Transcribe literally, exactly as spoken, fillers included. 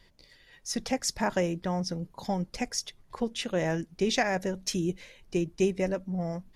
Ce texte paraît dans un contexte culturel déjà averti des développements